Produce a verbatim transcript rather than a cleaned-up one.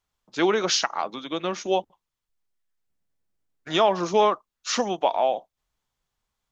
结果这个傻子就跟他说：“你要是说吃不饱，